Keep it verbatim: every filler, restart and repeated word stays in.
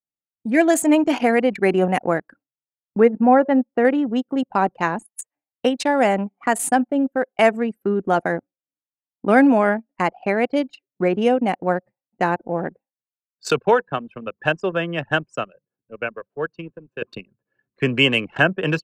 You're listening to Heritage Radio Network. With more than thirty weekly podcasts, H R N has something for every food lover. Learn more at heritage radio network dot org. Support comes from the Pennsylvania Hemp Summit, November fourteenth and fifteenth, convening hemp industry